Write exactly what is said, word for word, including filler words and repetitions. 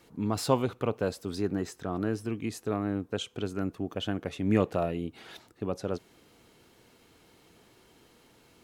masowych protestów z jednej strony, z drugiej strony też prezydent Łukaszenka się miota i chyba coraz